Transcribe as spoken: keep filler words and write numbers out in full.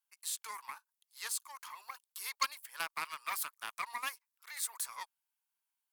स्टोरमा यसको ठाउँमा केही पनि फेला पार्न नसक्दा त मलाई रिस उठ्छ हौ।